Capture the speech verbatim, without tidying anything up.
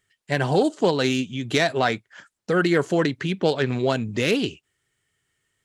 And hopefully you get like thirty or forty people in one day.